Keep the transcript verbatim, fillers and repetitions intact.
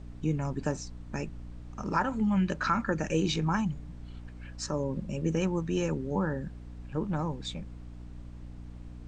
you know, because like a lot of them wanted to conquer the Asia Minor. So maybe they will be at war. Who knows? You know?